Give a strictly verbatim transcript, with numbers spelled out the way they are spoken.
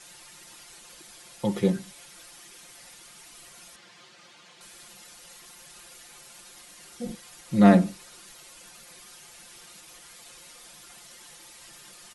Okay. Nein.